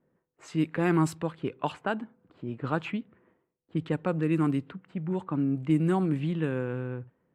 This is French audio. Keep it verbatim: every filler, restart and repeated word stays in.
C'est quand même un sport qui est hors stade, qui est gratuit, qui est capable d'aller dans des tout petits bourgs comme d'énormes villes euh,